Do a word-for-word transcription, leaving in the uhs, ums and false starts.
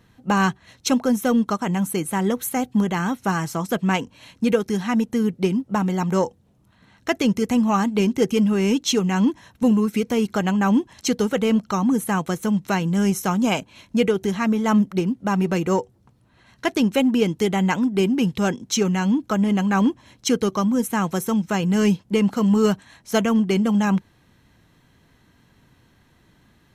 ba. Trong cơn dông có khả năng xảy ra lốc sét, mưa đá và gió giật mạnh, nhiệt độ từ hai mươi tư đến ba mươi lăm độ. Các tỉnh từ Thanh Hóa đến Thừa Thiên Huế chiều nắng, vùng núi phía Tây có nắng nóng, chiều tối và đêm có mưa rào và dông vài nơi, gió nhẹ, nhiệt độ từ hai mươi lăm đến ba mươi bảy độ. Các tỉnh ven biển từ Đà Nẵng đến Bình Thuận chiều nắng, có nơi nắng nóng, chiều tối có mưa rào và dông vài nơi, đêm không mưa, gió đông đến đông nam.